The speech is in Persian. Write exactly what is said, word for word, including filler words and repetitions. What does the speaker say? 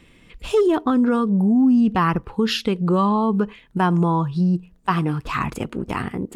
پی آن را گویی بر پشت گاو و ماهی بنا کرده بودند.